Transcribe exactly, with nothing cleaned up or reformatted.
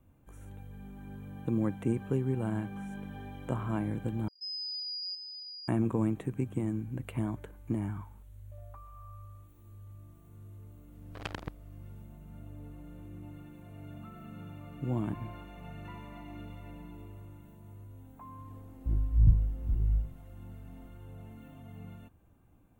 The more deeply relaxed, the higher the number. I am going to begin the count now. One.